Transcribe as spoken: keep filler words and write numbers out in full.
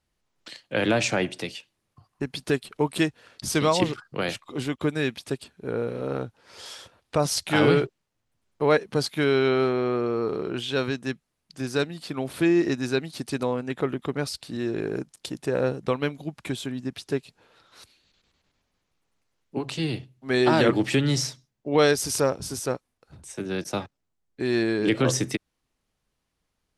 Euh, là, je suis à Epitech. Epitech, ok. C'est Et marrant, je, type, je, ouais. je connais Epitech. Euh, parce Ah que, ouais? ouais, parce que euh, j'avais des, des amis qui l'ont fait et des amis qui étaient dans une école de commerce qui, est, qui était euh, dans le même groupe que celui d'Epitech. Ok. Mais il Ah, y le a, groupe Ionis. ouais, c'est ça, c'est ça. Ça doit être ça. Et L'école, oh, c'était